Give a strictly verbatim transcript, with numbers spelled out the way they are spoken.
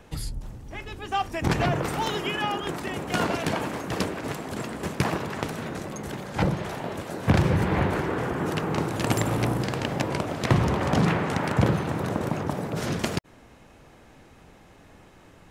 Hedefi zapt ettiler. Onu geri alın cengaver.